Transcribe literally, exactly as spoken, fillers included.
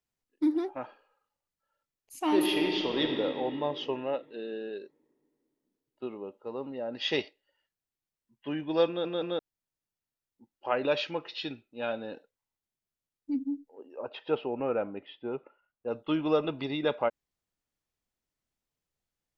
Hı hı. Heh. Bir de Sen şeyi sorayım da ondan sonra e, dur bakalım. Yani şey, duygularını paylaşmak için yani Hı hı. açıkçası onu öğrenmek istiyorum. Ya duygularını biriyle